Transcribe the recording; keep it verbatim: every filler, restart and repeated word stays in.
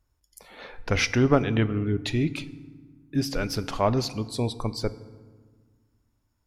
Das Stöbern in der Bibliothek ist ein zentrales Nutzungskonzept.